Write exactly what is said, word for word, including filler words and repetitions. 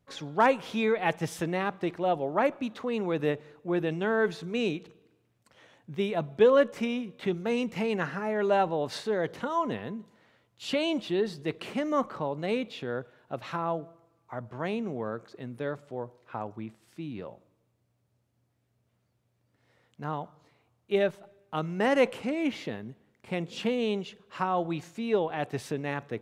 right here at the synaptic level, right between where the, where the nerves meet, the ability to maintain a higher level of serotonin changes the chemical nature of how our brain works and therefore how we feel. Now, if a medication can change how we feel at the synaptic